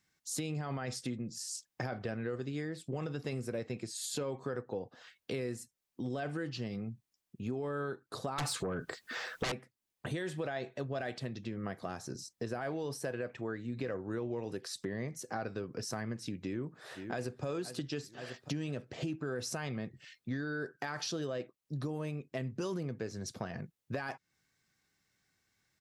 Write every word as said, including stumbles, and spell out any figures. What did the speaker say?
seeing how my students have done it over the years, one of the things that I think is so critical is leveraging your classwork. Like, here's what I what I tend to do in my classes is I will set it up to where you get a real world experience out of the assignments you do, do. as opposed as, to just opposed doing a paper assignment. You're actually like going and building a business plan that